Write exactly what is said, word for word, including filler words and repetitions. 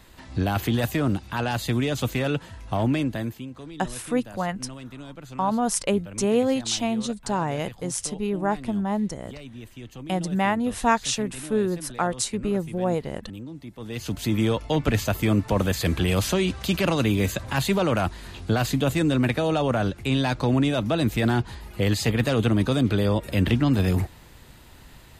La afiliación a la Seguridad Social aumenta en cinco mil novecientas noventa y nueve personas. Almost a daily change of diet is to be recommended, and manufactured foods are to be avoided. Ningún tipo de subsidio o prestación por desempleo. Soy Quique Rodríguez. Así valora la situación del mercado laboral en la Comunidad Valenciana el secretario autonómico de Empleo, Enric Nondedeu.